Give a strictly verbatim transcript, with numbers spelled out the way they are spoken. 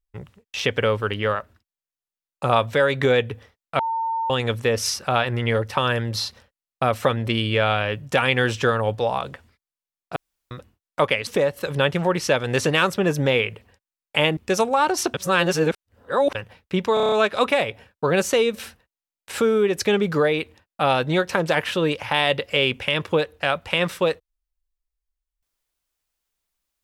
ship it over to Europe. Uh, very good uh, of this uh, in the New York Times uh, from the uh, Diners Journal blog. Um, okay, fifth of nineteen forty-seven, this announcement is made. And there's a lot of signs that are open. People are like, okay, we're going to save food. It's going to be great. Uh, the New York Times actually had a pamphlet, uh, pamphlet